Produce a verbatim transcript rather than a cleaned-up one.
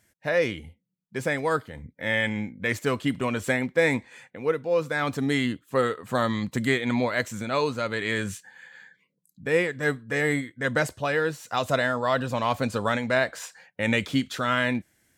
hey, this ain't working, and they still keep doing the same thing. And what it boils down to me for from to get into more X's and O's of it is they they they their best players outside of Aaron Rodgers on offensive running backs, and they keep trying